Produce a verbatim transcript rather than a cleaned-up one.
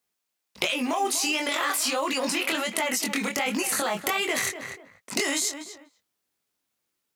De emotie en de ratio die ontwikkelen we tijdens de puberteit niet gelijktijdig. Dus